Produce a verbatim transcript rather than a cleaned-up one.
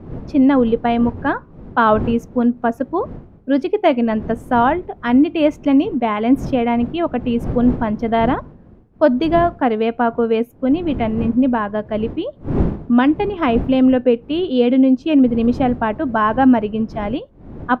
చిన్న ఉల్లిపాయ ముక్క, పావు టీ స్పూన్ పసుపు, రుచికి తగినంత సాల్ట్, అన్ని టేస్ట్లని బ్యాలెన్స్ చేయడానికి ఒక టీ స్పూన్ పంచదార, కొద్దిగా కరివేపాకు వేసుకుని వీటన్నింటిని బాగా కలిపి మంటని హై ఫ్లేమ్లో పెట్టి ఏడు నుంచి ఎనిమిది నిమిషాల పాటు బాగా మరిగించాలి.